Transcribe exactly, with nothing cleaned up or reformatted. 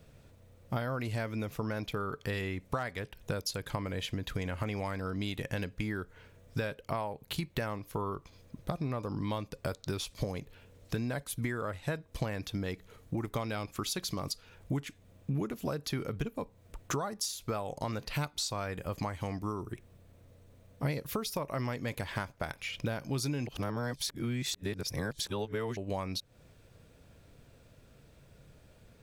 I already have in the fermenter a braggot, that's a combination between a honey wine or a mead and a beer, that I'll keep down for about another month at this point. The next beer I had planned to make would have gone down for six months, which would have led to a bit of a dried spell on the tap side of my home brewery. I at first thought I might make a half batch. That was an ones.